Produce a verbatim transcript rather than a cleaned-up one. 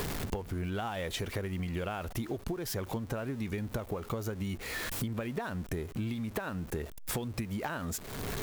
un po' più in là e a cercare di migliorarti, oppure se al contrario diventa qualcosa di invalidante, limitante, fonte di ansia.